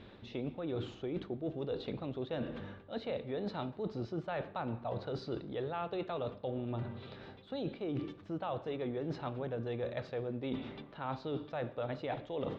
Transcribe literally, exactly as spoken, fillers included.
情会有水土不服的情况出现，而且原厂不只是在半岛测试，也拉队到了东马，所以可以知道这个原厂为了这个 F 七 D， 它是在马来西亚做了